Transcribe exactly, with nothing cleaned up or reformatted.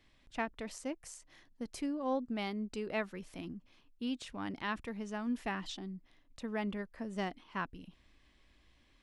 Chapter six. The two old men do everything, each one after his own fashion, to render Cosette happy.